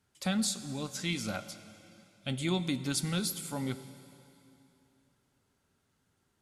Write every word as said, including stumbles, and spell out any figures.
Tense will see that, and you will be dismissed from your